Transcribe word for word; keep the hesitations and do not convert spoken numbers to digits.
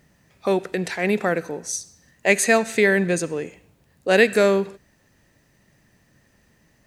Hope in tiny particles. Exhale fear invisibly. Let it go.